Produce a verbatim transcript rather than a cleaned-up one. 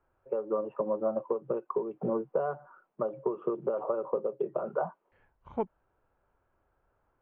از دانش آموزان خود به کووید نوزده مجبور شد درهای خود را ببندند. خب